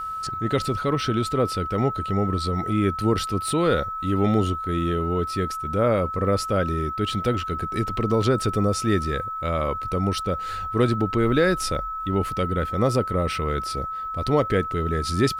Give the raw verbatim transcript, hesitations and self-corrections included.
Мне кажется, это хорошая иллюстрация к тому, каким образом и творчество Цоя, и его музыка, и его тексты, да, прорастали точно так же, как это, это продолжается, это наследие, а, потому что вроде бы появляется его фотография, она закрашивается, потом опять появляется, здесь